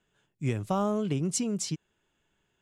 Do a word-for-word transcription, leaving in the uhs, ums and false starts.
远方临近其